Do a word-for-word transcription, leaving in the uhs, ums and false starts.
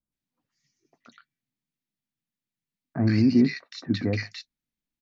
I needed to get